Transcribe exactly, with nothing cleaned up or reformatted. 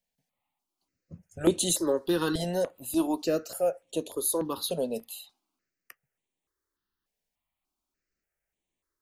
Lotissement Péraline, zéro quatre, quatre cents Barcelonnette